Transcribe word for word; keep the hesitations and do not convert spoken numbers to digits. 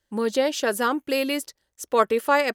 म्हजें शझाम playlist Spotify app